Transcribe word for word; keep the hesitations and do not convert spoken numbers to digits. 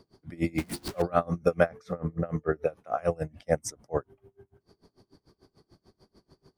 be around the maximum number that the island can support.